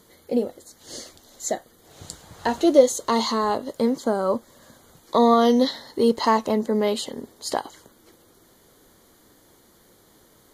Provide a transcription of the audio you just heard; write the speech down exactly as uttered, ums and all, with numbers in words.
Anyways, so after this I have info on the pack information stuff.